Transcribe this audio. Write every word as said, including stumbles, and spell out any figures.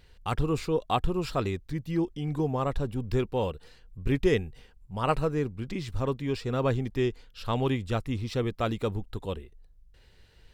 আঠারোশো আঠারো সালে তৃতীয় ইঙ্গ মারাঠা যুদ্ধের পর ব্রিটেন মারাঠাদের ব্রিটিশ ভারতীয় সেনাবাহিনীতে সামরিক জাতি হিসাবে তালিকাভুক্ত করে।